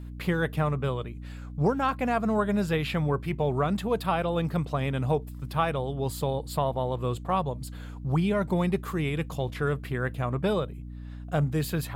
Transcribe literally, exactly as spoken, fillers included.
peer accountability. We're not going to have an organization where people run to a title and complain and hope the title will sol- solve all of those problems. We are going to create a culture of peer accountability. And this is